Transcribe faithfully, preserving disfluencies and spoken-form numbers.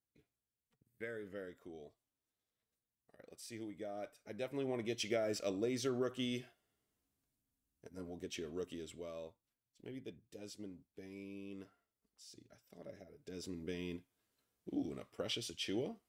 Very, very cool. All right, let's see who we got. I definitely want to get you guys a laser rookie. And then we'll get you a rookie as well. So maybe the Desmond Bain. Let's see. I thought I had a Desmond Bain. Ooh, and a Precious Achiuwa.